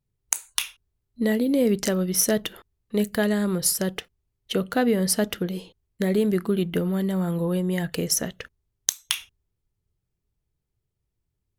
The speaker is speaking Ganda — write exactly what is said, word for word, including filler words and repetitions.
Nalina ebitabo bisatu n'ekkalaamu ssatu kyokka byonsatule nali mbigulidde omwana wange ow'emyaka esatu.